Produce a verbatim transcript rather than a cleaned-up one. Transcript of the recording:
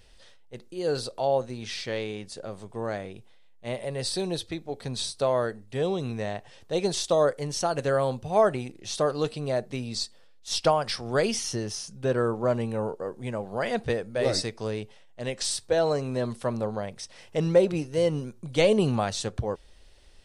It is all these shades of gray. And, and as soon as people can start doing that, they can start inside of their own party, start looking at these staunch racists that are running, a, you know, rampant, basically, right. and expelling them from the ranks. And maybe then gaining my support.